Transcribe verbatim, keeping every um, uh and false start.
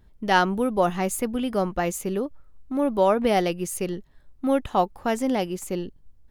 দামবোৰ বঢ়াইছে বুলি গম পাইছিলোঁ। মোৰ বৰ বেয়া লাগিছিল। মোৰ ঠগ খোৱা যেন লাগিছিল।